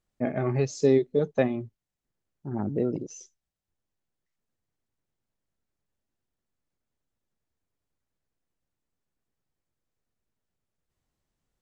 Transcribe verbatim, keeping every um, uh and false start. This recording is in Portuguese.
É, é um receio que eu tenho. Ah, beleza.